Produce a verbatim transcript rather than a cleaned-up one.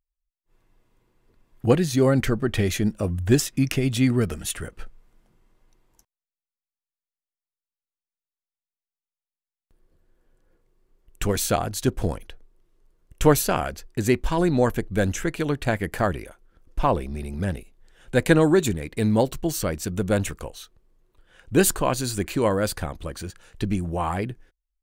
What is your interpretation of this E K G rhythm strip? Torsades de Pointe. Torsades is a polymorphic ventricular tachycardia, poly meaning many, that can originate in multiple sites of the ventricles. This causes the Q R S complexes to be wide,